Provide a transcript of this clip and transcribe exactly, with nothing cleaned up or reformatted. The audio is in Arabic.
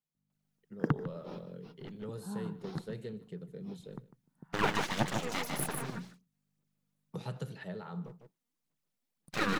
اللي هو اللي هو ازاي انت ازاي جامد كده، فاهم ازاي؟ وحتى في الحياة العامة